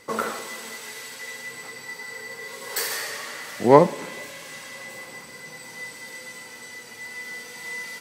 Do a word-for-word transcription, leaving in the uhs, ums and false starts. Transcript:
Whoop.